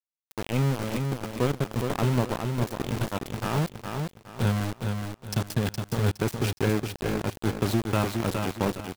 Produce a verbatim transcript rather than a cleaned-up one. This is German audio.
bringen, stolpert vor allem aber allem aber international. Ähm, ähm, das hat mir festgestellt, als wir versucht haben, also